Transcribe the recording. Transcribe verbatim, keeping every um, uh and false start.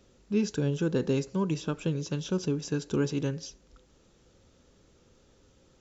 This is to ensure that there is no disruption in essential services to residents